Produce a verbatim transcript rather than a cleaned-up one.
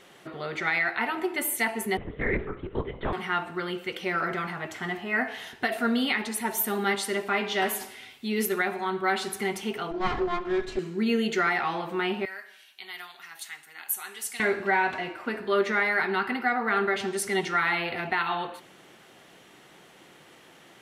blow dryer. I don't think this step is necessary for people that don't have really thick hair or don't have a ton of hair. But for me, I just have so much that if I just use the Revlon brush, it's gonna take a lot longer to really dry all of my hair, and I don't have time for that. So I'm just gonna grab a quick blow dryer. I'm not gonna grab a round brush. I'm just gonna dry about